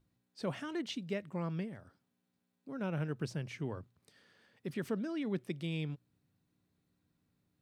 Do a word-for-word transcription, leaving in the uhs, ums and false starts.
So how did she get Grand-Mère? We're not one hundred percent sure. If you're familiar with the game,